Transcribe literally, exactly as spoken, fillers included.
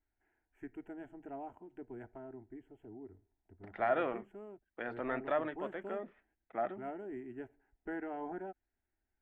Si tú tenías un trabajo, te podías pagar un piso seguro. Te podías claro, pagar un piso, podías hacer una entrada, una hipoteca, claro. Claro, y, y ya. Pero ahora